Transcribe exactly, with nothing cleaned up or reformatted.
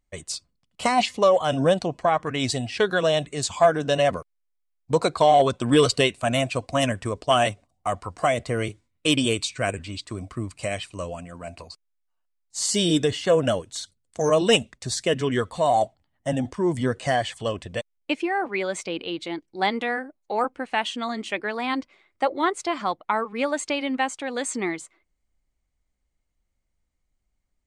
rates. Cash flow on rental properties in Sugar Land is harder than ever. Book a call with the Real Estate Financial Planner to apply our proprietary eighty-eight strategies to improve cash flow on your rentals. See the show notes for a link to schedule your call and improve your cash flow today. If you're a real estate agent, lender, or professional in Sugar Land that wants to help our real estate investor listeners